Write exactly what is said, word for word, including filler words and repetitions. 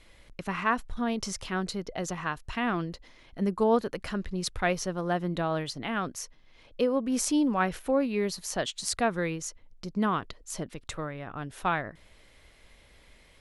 If a half pint is counted as a half pound and the gold at the company's price of eleven dollars an ounce, it will be seen why four years of such discoveries did not set Victoria on fire.